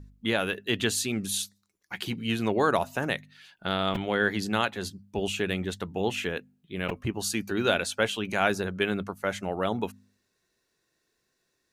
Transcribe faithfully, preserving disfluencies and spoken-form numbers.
yeah, it just seems, I keep using the word authentic, um, where he's not just bullshitting just to bullshit. You know, people see through that, especially guys that have been in the professional realm before.